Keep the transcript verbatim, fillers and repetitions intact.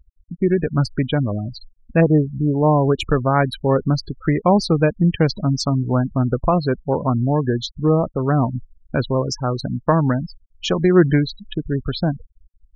computed, it must be generalized. That is, the law which provides for it must decree also that interest on sums lent on deposit or on mortgage throughout the realm, as well as house and farm rents, shall be reduced to three per cent.